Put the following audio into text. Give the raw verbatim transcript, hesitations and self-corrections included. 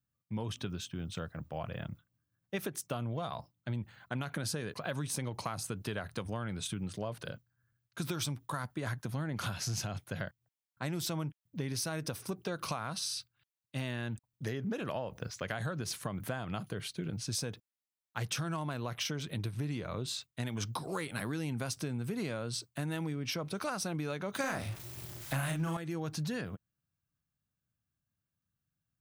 most of the students are kind of bought in. If it's done well. I mean, I'm not going to say that every single class that did active learning, the students loved it. Because there's some crappy active learning classes out there. I knew someone, they decided to flip their class and they admitted all of this. Like I heard this from them, not their students. They said, I turned all my lectures into videos and it was great. And I really invested in the videos. And then we would show up to class and I'd be like, okay. And I had no idea what to do.